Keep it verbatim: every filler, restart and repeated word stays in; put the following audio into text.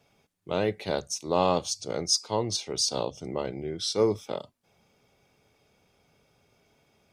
My cat loves to ensconce herself in my new sofa.